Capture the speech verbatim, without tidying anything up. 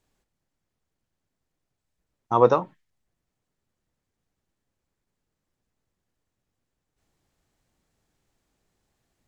हाँ बताओ।